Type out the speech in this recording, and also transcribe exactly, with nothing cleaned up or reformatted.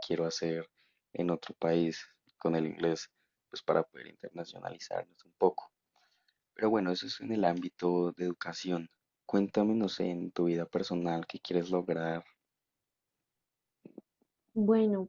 quiero hacer en otro país con el inglés, pues para poder internacionalizarnos un poco. Pero bueno, eso es en el ámbito de educación. Cuéntame, no sé, en tu vida personal, qué quieres lograr. Bueno,